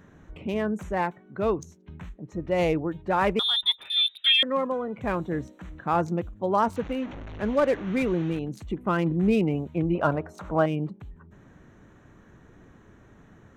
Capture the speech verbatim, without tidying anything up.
Cansack Ghost, and today we're diving into paranormal encounters, cosmic philosophy, and what it really means to find meaning in the unexplained.